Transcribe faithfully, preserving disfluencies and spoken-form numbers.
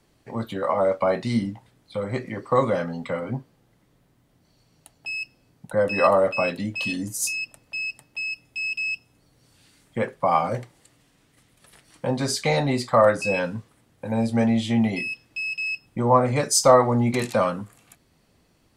with your R F I D. So hit your programming code, grab your R F I D keys, hit five, and just scan these cards in, and as many as you need. You'll want to hit start when you get done.